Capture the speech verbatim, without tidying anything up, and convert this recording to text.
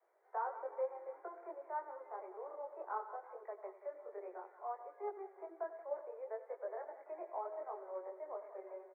डाल सकते हैं। पिंपल्स के निशान हैं वो सारे दूर होके आपका स्किन का टेक्सचर सुधरेगा और इसे अपनी स्किन पर छोड़ दीजिए दस से पंद्रह मिनट के लिए और फिर नॉर्मल वाटर से वॉश कर लें।